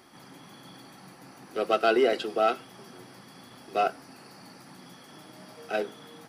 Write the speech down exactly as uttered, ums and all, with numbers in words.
Berapa kali I cuba, but I